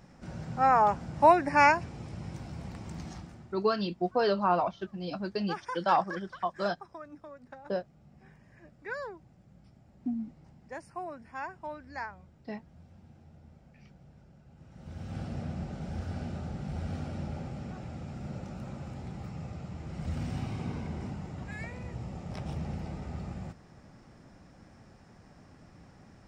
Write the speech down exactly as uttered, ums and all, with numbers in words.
哦 ，hold 它。如果你不会的话，老师肯定也会跟你指导或者是讨论。oh, no, 对。Go。嗯。Just hold 它 ，hold 两。对。